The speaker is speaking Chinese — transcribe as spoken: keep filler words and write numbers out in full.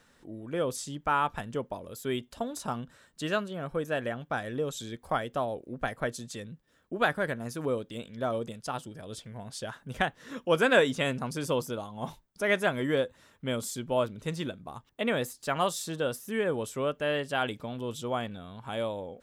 五六七八盘就饱了，所以通常结账金额会在两百六十块到五百块之间。五百块可能还是我有点饮料、有点炸薯条的情况下。你看，我真的以前很常吃寿司郎哦，大概这两个月没有吃，不知道为什么天气冷吧。Anyways， 讲到吃的，四月我除了待在家里工作之外呢，还有